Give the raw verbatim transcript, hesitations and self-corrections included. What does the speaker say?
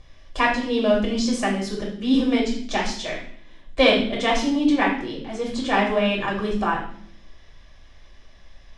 Captain Nemo finished his sentence with a vehement gesture. Then, addressing me directly, as if to drive away an ugly thought,